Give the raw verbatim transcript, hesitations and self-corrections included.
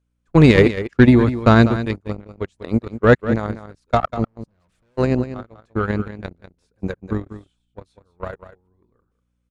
twenty-eight, Treaty with signed with England, which the English recognized as Scotland was fully entitled to her independence, and that Bruce was her rightful ruler.